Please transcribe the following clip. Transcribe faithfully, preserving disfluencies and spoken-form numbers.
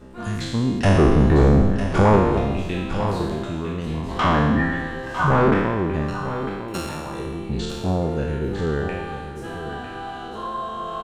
Ever been doing horrible, impossible to remain calm. Horrible is all that it is heard.